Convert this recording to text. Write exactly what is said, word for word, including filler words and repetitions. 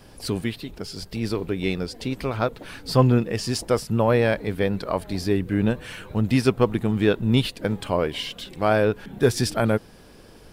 so wichtig, dass es diese oder jenes Titel hat, sondern es ist das neue Event auf die Seebühne und dieses Publikum wird nicht enttäuscht, weil das ist eine